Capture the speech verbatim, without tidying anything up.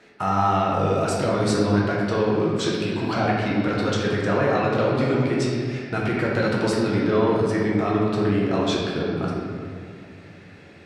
a, a správajú sa mnohé takto všetky kuchárky, upratovačky a tak ďalej, ale teda obdivujem, keď napríklad teda to posledné video s jedným pánom, ktorý, ale však